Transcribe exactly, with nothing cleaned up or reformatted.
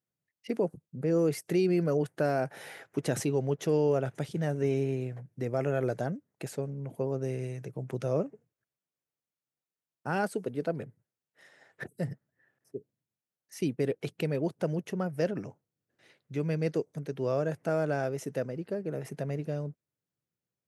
Sí, pues, veo streaming, me gusta, pucha, sigo mucho a las páginas de, de Valorant Latam, que son juegos de, de computador. Ah, súper, yo también. Sí. Sí, pero es que me gusta mucho más verlo. Yo me meto, ponte tú, ahora estaba la B C T América, que la B C T América es un,